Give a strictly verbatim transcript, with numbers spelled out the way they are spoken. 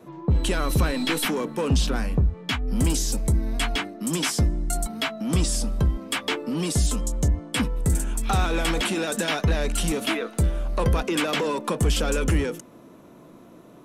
Can't find before punchline. Missing, missing, missing, missing. All of me killer dark like cave. Up a hill about couple shallow grave.